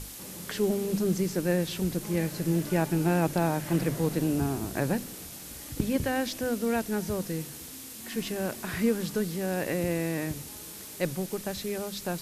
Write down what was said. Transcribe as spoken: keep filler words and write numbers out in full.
Kështu mund të nxjisë edhe shumë të tjerë që mund të japin dhe ata kontributin e vet. Jeta është dhuratë nga Zoti, kështu që ajo çdo gjë e e bukur ta shijosh, ta